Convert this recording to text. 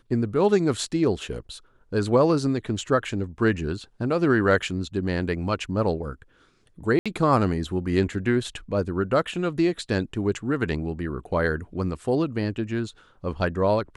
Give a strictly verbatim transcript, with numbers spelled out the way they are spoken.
In the building of steel ships, as well as in the construction of bridges and other erections demanding much metalwork, great economies will be introduced by the reduction of the extent to which riveting will be required when the full advantages of hydraulic